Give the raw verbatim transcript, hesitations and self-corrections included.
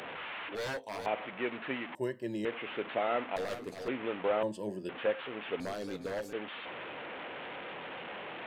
Well, I have to give them to you quick in the interest of time. I like the Cleveland Browns over the Texans, the Miami Dolphins.